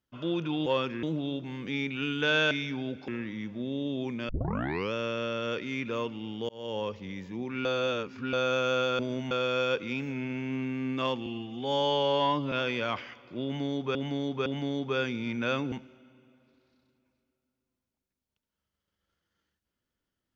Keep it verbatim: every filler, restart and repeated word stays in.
نعبد وجههم إلا يقربونا إلى الله زلفاهما إن الله يحكم بينهم